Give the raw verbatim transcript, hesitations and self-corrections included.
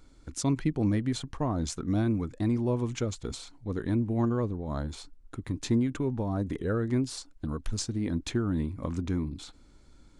that some people may be surprised that men with any love of justice, whether inborn or otherwise, could continue to abide the arrogance and rapacity and tyranny of the Dunes.